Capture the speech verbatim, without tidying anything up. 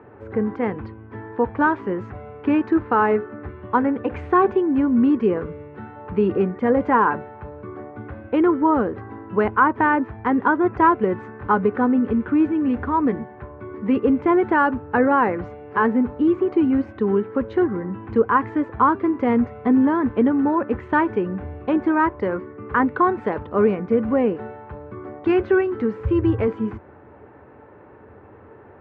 content for classes K to five on an exciting new medium, the IntelliTab. In a world where iPads and other tablets are becoming increasingly common, the IntelliTab arrives as an easy-to-use tool for children to access our content and learn in a more exciting, interactive, and concept-oriented way, catering to C B S E